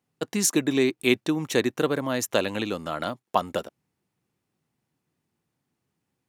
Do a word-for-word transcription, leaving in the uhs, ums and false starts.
ഛത്തീസ്ഗഡിലെ ഏറ്റവും ചരിത്രപരമായ സ്ഥലങ്ങളിലൊന്നാണ് പന്തത്.